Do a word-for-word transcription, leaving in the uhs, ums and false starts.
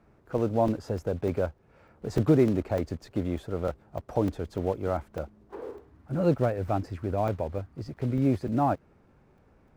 coloured one that says they're bigger. It's a good indicator to give you sort of a, a pointer to what you're after. Another great advantage with iBobber is it can be used at night.